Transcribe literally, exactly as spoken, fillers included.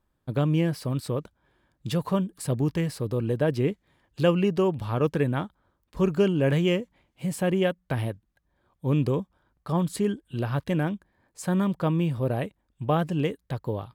ᱱᱟᱜᱟᱢᱤᱭᱟᱹ ᱥᱚᱝᱥᱚᱫᱽ ᱡᱚᱠᱷᱚᱱ ᱥᱟᱹᱵᱩᱫᱽ ᱮ ᱥᱚᱫᱚᱨ ᱞᱮᱫᱟ ᱡᱮ ᱞᱟᱣᱞᱤ ᱫᱚ ᱵᱷᱟᱨᱚᱛ ᱨᱮᱱᱟᱜ ᱯᱷᱩᱨᱜᱟᱹᱞ ᱞᱟᱹᱲᱦᱟᱹᱭ ᱮ ᱦᱮᱸᱥᱟᱹᱨᱤᱭᱟᱫ ᱛᱟᱦᱮᱸᱫ, ᱩᱱᱫᱚ ᱠᱟᱣᱩᱱᱥᱤᱞ ᱞᱟᱦᱟᱛᱮᱱᱟᱜ ᱥᱟᱱᱟᱢ ᱠᱟᱹᱢᱤ ᱦᱚᱨᱟᱭ ᱵᱟᱫ ᱞᱮᱫ ᱛᱟᱠᱚᱣᱟ ᱾